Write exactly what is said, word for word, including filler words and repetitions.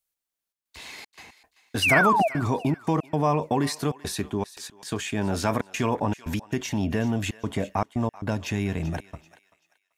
Zdravotník ho informoval o Listrově situaci, což jen završilo on výtečný den v životě Arnolda J. Rimmera.